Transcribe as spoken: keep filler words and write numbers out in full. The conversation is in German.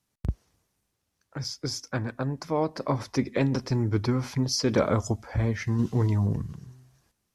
Es ist eine Antwort auf die geänderten Bedürfnisse der Europäischen Union.